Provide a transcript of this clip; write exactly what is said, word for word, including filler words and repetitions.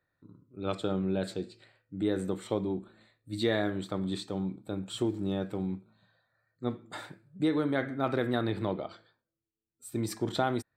zacząłem lecieć, biec do przodu. Widziałem już tam gdzieś tą, ten przód, nie? Tą, no, biegłem jak na drewnianych nogach. Z tymi skurczami.